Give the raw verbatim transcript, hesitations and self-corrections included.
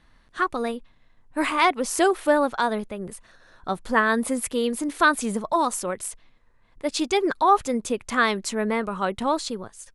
Happily, her head was so full of other things, of plans and schemes and fancies of all sorts, that she didn't often take time to remember how tall she was.